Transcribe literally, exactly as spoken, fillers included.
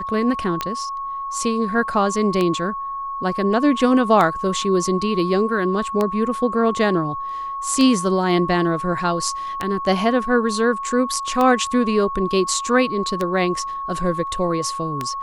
exclaimed the Countess, seeing her cause in danger. Like another Joan of Arc, though she was indeed a younger and much more beautiful girl general, seized the lion banner of her house, and at the head of her reserve troops charged through the open gate straight into the ranks of her victorious foes.